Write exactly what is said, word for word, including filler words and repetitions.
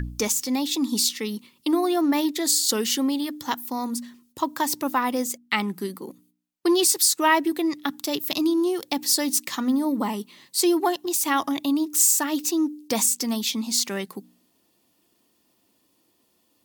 Destination History in all your major social media platforms, podcast providers, and Google. When you subscribe, you'll get an update for any new episodes coming your way, so you won't miss out on any exciting Destination Historical